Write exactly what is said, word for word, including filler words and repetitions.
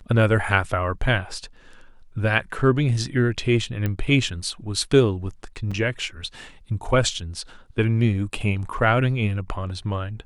Another half hour passed. That, curbing his irritation and impatience, was filled with the conjectures and questions that anew came crowding in upon his mind.